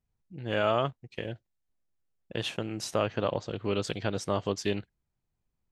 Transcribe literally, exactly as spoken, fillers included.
Ja, okay. Ich finde Starkiller auch sehr cool, deswegen kann ich es nachvollziehen.